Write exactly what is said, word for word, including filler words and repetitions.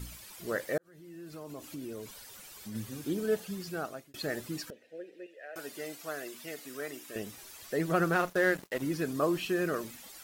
wherever he is on the field, mm-hmm. even if he's not, like you're saying, if he's completely out of the game plan and he can't do anything, they run him out there and he's in motion or